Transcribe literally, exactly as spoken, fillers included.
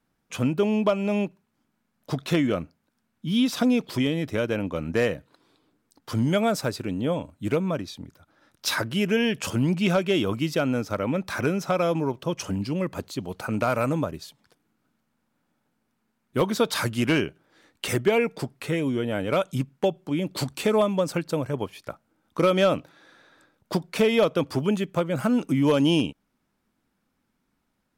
존경받는 국회의원 이 상이 구현이 돼야 되는 건데 분명한 사실은요. 이런 말이 있습니다. 자기를 존귀하게 여기지 않는 사람은 다른 사람으로부터 존중을 받지 못한다라는 말이 있습니다. 여기서 자기를 개별 국회의원이 아니라 입법부인 국회로 한번 설정을 해봅시다. 그러면 국회의 어떤 부분 집합인 한 의원이